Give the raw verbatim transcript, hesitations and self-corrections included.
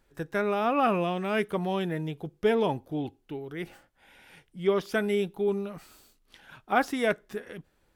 Tällä alalla on aikamoinen niin kuin pelon kulttuuri, jossa niin kuin asiat